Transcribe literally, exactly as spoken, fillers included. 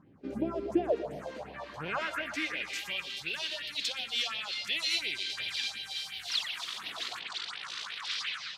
Präsentiert von planet eternia punkt de